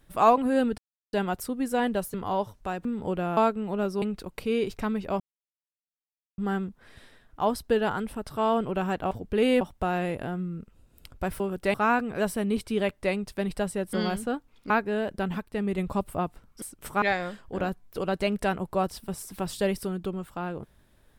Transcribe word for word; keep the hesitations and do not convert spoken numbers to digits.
auf Augenhöhe mit dem Azubi sein, dass ihm auch bei oder Sorgen oder so denkt, okay, ich kann mich auch meinem Ausbilder anvertrauen oder halt auch Probleme, auch bei, ähm, bei Fragen, dass er nicht direkt denkt, wenn ich das jetzt so mhm. weißt du, frage, dann hackt er mir den Kopf ab. Frage, ja, ja. Oder, oder denkt dann, oh Gott, was, was stelle ich so eine dumme Frage?